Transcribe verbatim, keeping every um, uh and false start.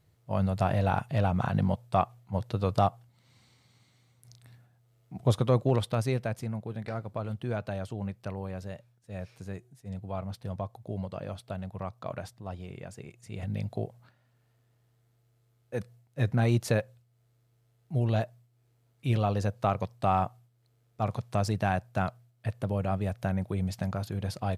voin tota elää elämääni, mutta, mutta tota, koska toi kuulostaa siltä, että siinä on kuitenkin aika paljon työtä ja suunnittelua ja se, se että se, siinä niin kuin varmasti on pakko kuumuta jostain niin kuin rakkaudesta lajiin ja si, siihen niin kuin, että et mä itse, mulle illalliset tarkoittaa, tarkoittaa sitä, että, että voidaan viettää niin kuin ihmisten kanssa yhdessä